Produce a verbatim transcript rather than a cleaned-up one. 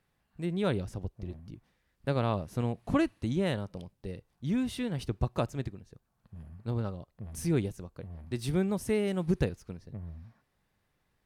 でに割はサボってるっていう、うん、だからそのこれって嫌やなと思って優秀な人ばっか集めてくるんですよ、うん、信長は、うん、強いやつばっかり、うん、で自分の精鋭の部隊を作るんですよね、